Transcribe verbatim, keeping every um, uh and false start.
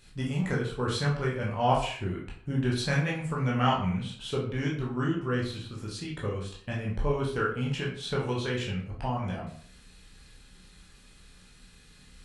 The Incas were simply an offshoot who, descending from the mountains, subdued the rude races of the seacoast and imposed their ancient civilization upon them.